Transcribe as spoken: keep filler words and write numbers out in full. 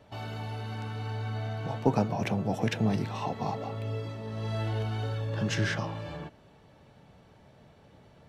我不敢保证我会成为一个好爸爸，但至少